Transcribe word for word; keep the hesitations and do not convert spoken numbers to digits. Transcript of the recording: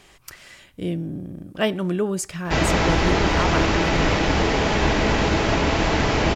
Øhm, rent numerologisk har jeg altså været ved at arbejde med